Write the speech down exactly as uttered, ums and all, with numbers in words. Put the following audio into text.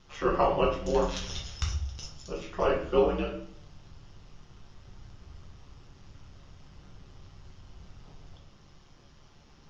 Sure how much more. Let's try filling it.